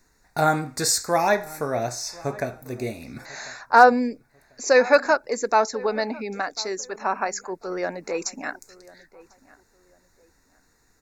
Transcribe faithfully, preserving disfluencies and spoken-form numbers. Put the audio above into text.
Um, describe for us Hookup the game. Um, so Hookup is about a woman who matches with her high school bully on a dating app.